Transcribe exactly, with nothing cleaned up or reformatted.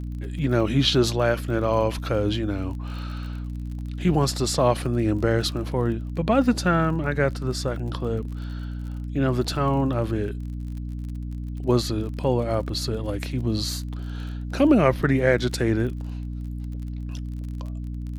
you know, he's just laughing it off because, you know, he wants to soften the embarrassment for you. But by the time I got to the second clip, you know, the tone of it was the polar opposite. Like, he was coming off pretty agitated.